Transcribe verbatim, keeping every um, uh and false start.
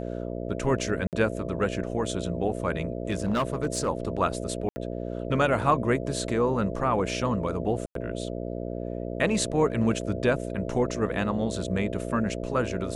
The torture and death of the wretched horses in bullfighting is enough of itself to blast the sport, no matter how great the skill and prowess shown by the bullfighters. Any sport in which the death and torture of animals is made to furnish pleasure to the